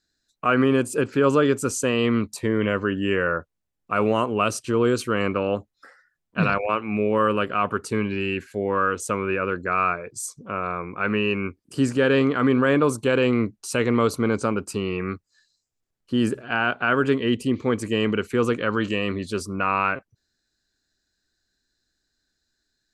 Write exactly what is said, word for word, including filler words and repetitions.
I mean, it's it feels like it's the same tune every year. I want less Julius Randle, and I want more like opportunity for some of the other guys. Um, I mean, he's getting, I mean, Randle's getting second most minutes on the team. He's a- averaging eighteen points a game, but it feels like every game he's just not